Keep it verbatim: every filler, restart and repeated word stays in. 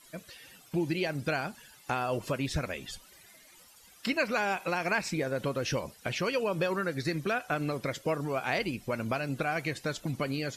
eh, podria entrar a oferir serveis. Quina és la, la gràcia de tot això? Això ja ho vam veure un exemple en el transport aeri, quan van entrar aquestes companyies